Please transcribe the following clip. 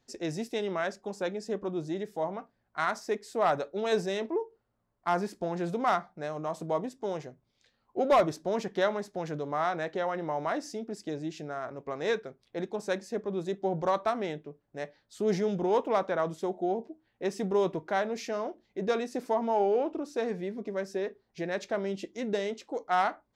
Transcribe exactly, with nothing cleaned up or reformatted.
Existem animais que conseguem se reproduzir de forma assexuada. Um exemplo, as esponjas do mar, né? O nosso Bob Esponja. O Bob Esponja, que é uma esponja do mar, né, que é o animal mais simples que existe na, no planeta, ele consegue se reproduzir por brotamento, né? Surge um broto lateral do seu corpo, esse broto cai no chão e dali se forma outro ser vivo que vai ser geneticamente idêntico a